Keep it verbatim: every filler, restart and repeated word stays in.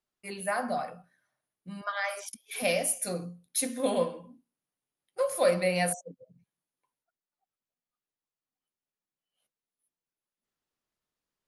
Eles adoram. Mas de resto, tipo, não foi bem assim.